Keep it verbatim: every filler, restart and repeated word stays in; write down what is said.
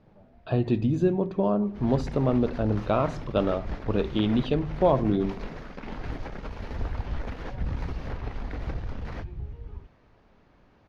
Alte Dieselmotoren musste man mit einem Gasbrenner oder Ähnlichem vorglühen.